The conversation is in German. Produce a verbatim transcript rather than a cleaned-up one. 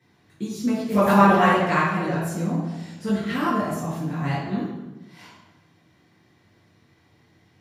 Ich möchte aber gerade gar keine Beziehung, sondern habe es offen gehalten.